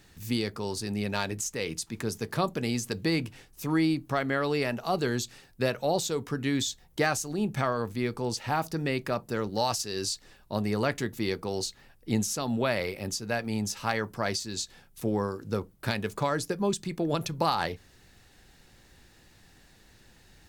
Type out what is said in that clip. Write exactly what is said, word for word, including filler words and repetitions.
vehicles in the United States, because the companies, the big three primarily and others that also produce gasoline-powered vehicles, have to make up their losses on the electric vehicles in some way. And so that means higher prices for the kind of cars that most people want to buy.